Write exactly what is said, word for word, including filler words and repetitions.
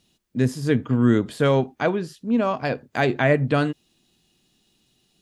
This is a group. So I was, you know, I, I, I had done